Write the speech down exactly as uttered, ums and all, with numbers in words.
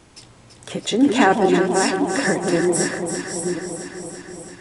kitchen cabinets, curtains,